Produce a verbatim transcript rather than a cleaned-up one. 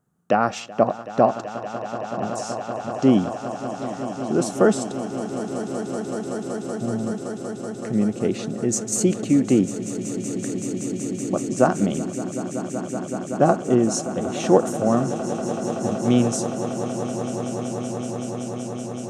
dash dot dot, that's D. So this first communication is C Q D. What does that mean? That is a short form and it means